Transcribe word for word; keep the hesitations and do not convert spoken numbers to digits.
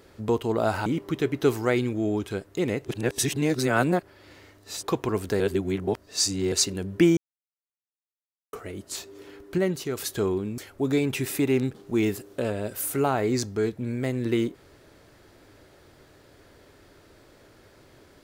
bottle of honey, put a bit of rainwater in it, with a couple of days they will see us in a big crate, plenty of stone. We're going to feed him with uh, flies, but mainly